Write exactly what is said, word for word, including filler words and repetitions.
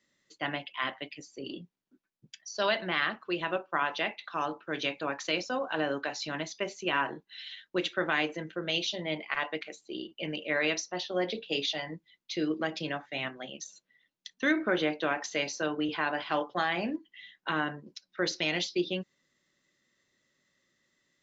systemic advocacy. So at M A C, we have a project called Proyecto Acceso a la Educación Especial, which provides information and advocacy in the area of special education to Latino families. Through Proyecto Acceso, we have a helpline um, for Spanish-speaking